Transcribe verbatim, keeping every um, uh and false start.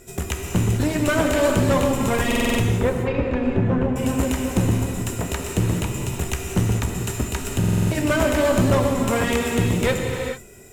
Leave my head so brave, get me inside. Leave my head so brave, get